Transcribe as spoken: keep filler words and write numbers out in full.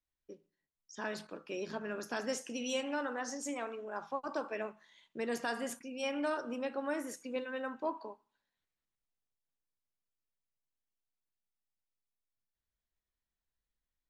¿sabes? Porque, hija, me lo estás describiendo, no me has enseñado ninguna foto, pero me lo estás describiendo, dime cómo es, descríbemelo un poco.